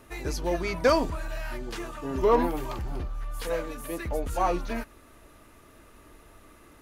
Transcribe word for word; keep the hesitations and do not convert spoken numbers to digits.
This is what we do. Feel me? Turn this bitch on fire.